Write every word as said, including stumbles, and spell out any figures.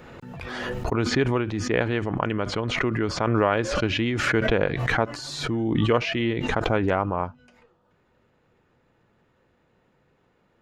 Produziert wurde die Serie vom Animationsstudio Sunrise, Regie führte Katsuyoshi Katayama.